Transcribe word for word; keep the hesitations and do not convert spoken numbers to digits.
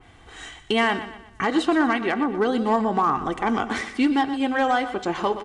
And I just want to remind you, I'm a really normal mom. Like I'm a, if you met me in real life, which I hope